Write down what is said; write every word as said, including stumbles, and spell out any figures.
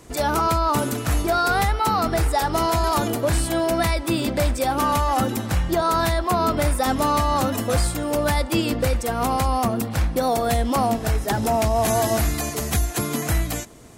جهان یا امام زمان خوش اومدی به جهان یا امام زمان خوش اومدی به جهان یا امام زمان